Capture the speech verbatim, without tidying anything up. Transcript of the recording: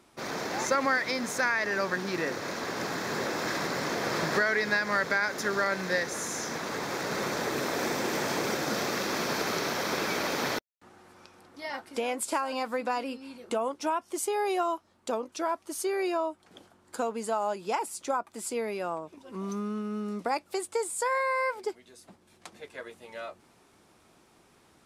Somewhere inside it overheated. Brody and them are about to run this. Yeah, Dan's telling everybody, don't drop the cereal. Don't drop the cereal. Kobe's all, yes, drop the cereal. Mmm, breakfast is served. We just pick everything up.